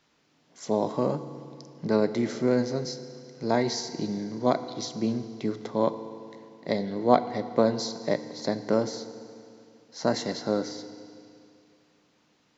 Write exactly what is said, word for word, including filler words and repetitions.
For her, the difference lies in what is being tutored and what happens at centres such as hers.